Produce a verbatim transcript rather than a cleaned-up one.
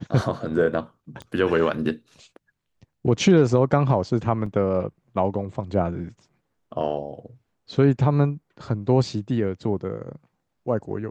哦，很热闹，比较委婉一点。我去的时候刚好是他们的劳工放假日子，哦，所以他们很多席地而坐的外国友